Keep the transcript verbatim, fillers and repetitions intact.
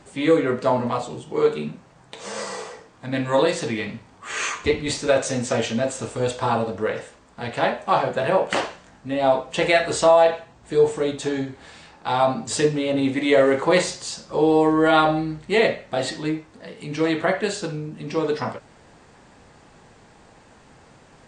Feel your abdominal muscles working. And then release it again. Get used to that sensation. That's the first part of the breath. Okay, I hope that helps. Now check out the site. Feel free to um, send me any video requests, or um, yeah, basically enjoy your practice and enjoy the trumpet.